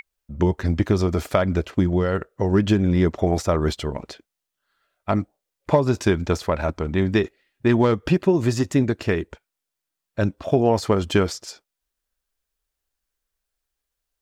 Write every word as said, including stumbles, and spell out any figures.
book and because of the fact that we were originally a Provençal restaurant. I'm positive that's what happened. They, they were people visiting the Cape, and Provence was just